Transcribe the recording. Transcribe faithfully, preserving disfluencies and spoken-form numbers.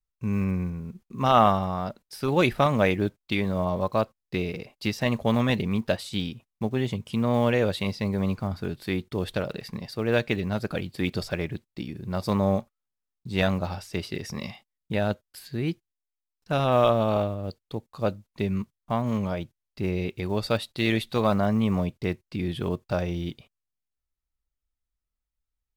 うーん、まあ、すごいファンがいるっていうのは分かって、実際にこの目で見たし、僕自身昨日令和新選組に関するツイートをしたらですね、それだけでなぜかリツイートされるっていう謎の事案が発生してですね、いや、ツイッターとかでファンがいて、エゴサしている人が何人もいてっていう状態